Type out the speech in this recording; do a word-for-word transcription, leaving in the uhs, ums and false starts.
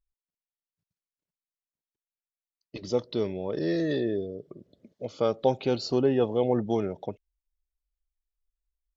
Exactement. Et euh, enfin, tant qu'il y a le soleil, il y a vraiment le bonheur. Quand